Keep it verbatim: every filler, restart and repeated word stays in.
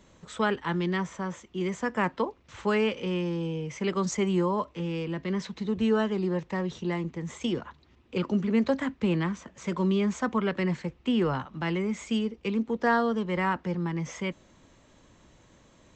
sexual, amenazas y desacato, fue, eh, se le concedió eh, la pena sustitutiva de libertad vigilada intensiva. El cumplimiento de estas penas se comienza por la pena efectiva, vale decir, el imputado deberá permanecer